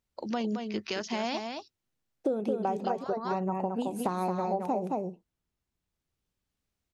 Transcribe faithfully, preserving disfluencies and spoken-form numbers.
của mình, kiểu kiểu thế. Thường thì bài tập của bà nó có bị dài, nó có phải